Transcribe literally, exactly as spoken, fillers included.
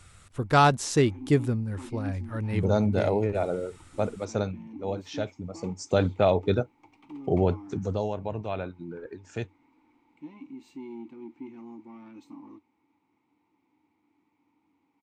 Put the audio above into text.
For God's sake, give them their flag, our naval براند brigade. قوي على فرق مثلا اللي هو الشكل مثلا الستايل بتاعه كده وبدور برضه على ال- الفت Okay, you see W P Hello Bar, it's not really